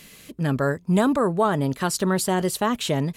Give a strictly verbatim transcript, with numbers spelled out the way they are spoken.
number, number one in customer satisfaction,